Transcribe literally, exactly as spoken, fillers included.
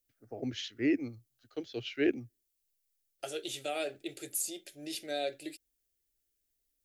Warum Schweden? Du kommst aus Schweden. Also ich war im Prinzip nicht mehr glücklich